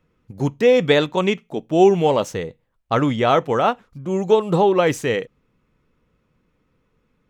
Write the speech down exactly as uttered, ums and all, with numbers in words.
গোটেই বেলকনিত কপৌৰ মল আছে আৰু ইয়াৰ পৰা দুৰ্গন্ধ ওলাইছে